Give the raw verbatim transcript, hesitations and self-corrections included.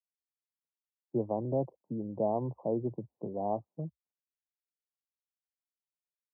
Ihr wandert die im Darm freigesetzte Larve